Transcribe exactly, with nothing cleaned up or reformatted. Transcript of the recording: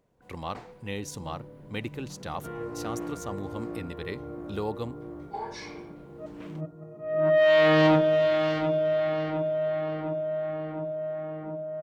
ഡോക്ടർമാർ, നഴ്സുമാർ, medical staff, ശാസ്ത്ര സമൂഹം എന്നിവരെ ലോകം